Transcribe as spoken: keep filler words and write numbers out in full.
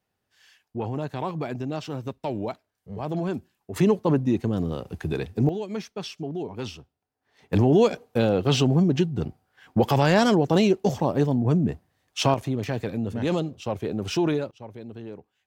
وهناك رغبة عند الناس أنها تتطوع، وهذا مهم. وفي نقطة بدي كمان أكد عليه، الموضوع مش بس موضوع غزة، الموضوع غزة مهمة جدا، وقضايانا الوطنية الأخرى أيضا مهمة. صار في مشاكل عندنا في اليمن، صار في عندنا في سوريا، صار في عندنا في غيره.